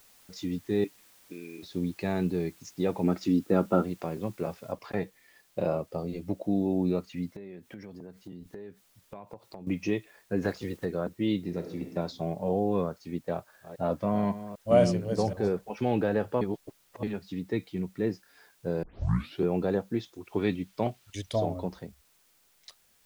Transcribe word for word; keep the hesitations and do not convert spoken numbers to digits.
activité euh, ce week-end, euh, qu'est-ce qu'il y a comme activité à Paris, par exemple. Là, après, euh, à Paris, il y a beaucoup d'activités, toujours des activités, peu importe ton budget, il y a des activités gratuites, des activités à cent euros, activités à, à vingt. Ouais, c'est vrai. Donc, c'est euh, franchement, on galère pas pour une activité qui nous plaise. Euh, on galère plus pour trouver du temps Du pour se temps, ouais. rencontrer.